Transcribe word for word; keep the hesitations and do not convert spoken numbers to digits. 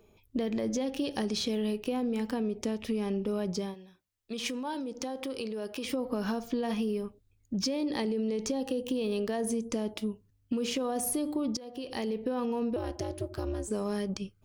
Dada Jackie alisherehekea miaka mitatu ya ndoa jana. Mishumaa mitatu iliwakishwa kwa hafla hiyo. Jane alimletea keki yenye ngazi tatu. Mwisho wa siku Jackie alipewa ng'ombe watatu kama zawadi.